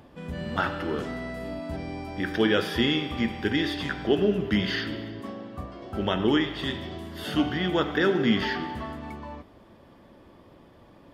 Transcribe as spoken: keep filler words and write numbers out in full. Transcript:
mato-a. E foi assim que, triste como um bicho, uma noite subiu até o nicho